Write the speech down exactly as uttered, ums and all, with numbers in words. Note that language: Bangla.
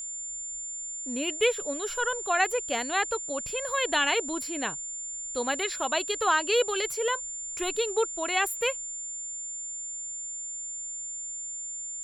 নির্দেশ অনুসরণ করা যে কেন এত কঠিন হয়ে দাঁড়ায় বুঝি না। তোমাদের সবাইকে তো আগেই বলেছিলাম ট্রেকিং বুট পরে আসতে।